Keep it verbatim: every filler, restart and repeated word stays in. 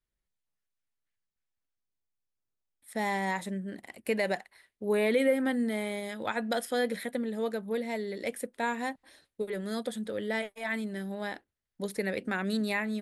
فعشان كده بقى. وليه دايما آه، وقعدت بقى اتفرج الخاتم اللي هو جابه لها الاكس بتاعها والمناط عشان تقول لها يعني ان هو بصي انا بقيت مع مين يعني